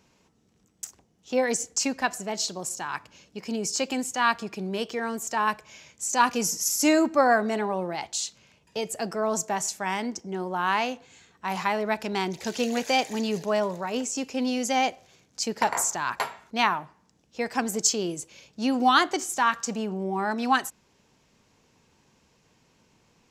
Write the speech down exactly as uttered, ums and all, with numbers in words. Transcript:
Here is two cups of vegetable stock. You can use chicken stock, you can make your own stock. Stock is super mineral rich. It's a girl's best friend, no lie. I highly recommend cooking with it. When you boil rice, you can use it. Two cups stock. Now, here comes the cheese. You want the stock to be warm. You want